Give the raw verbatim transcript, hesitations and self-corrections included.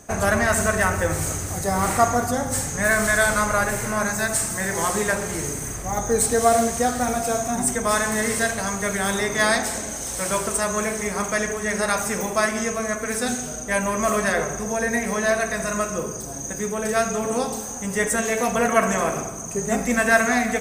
घर में असगर जानते हैं उनको। अच्छा, आपका परिचय? मेरा मेरा नाम राजन कुमार है सर, मेरी भाभी लगती है। तो आप इसके बारे में क्या कहना चाहते हैं? इसके बारे में यही सर कि हम जब यहाँ लेके आए तो डॉक्टर साहब बोले कि हम पहले पूछे सर आपसे हो पाएगी ये ऑपरेशन या नॉर्मल हो जाएगा? तो बोले नहीं हो जाएगा, टेंशन मत लो। तो फिर बोले यार दो ठो इंजेक्शन लेकर ब्लड बढ़ने वाला, तीन तीन हज़ार में